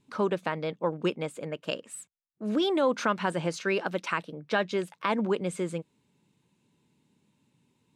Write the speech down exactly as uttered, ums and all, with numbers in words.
co-defendant, or witness in the case. We know Trump has a history of attacking judges and witnesses in